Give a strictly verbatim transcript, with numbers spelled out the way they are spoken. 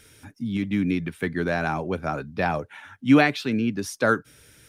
you do need to figure that out without a doubt. You actually need to start